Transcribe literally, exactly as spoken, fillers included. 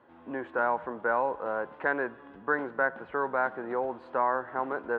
New style from Bell. Uh, it kind of brings back the throwback of the old Star helmet that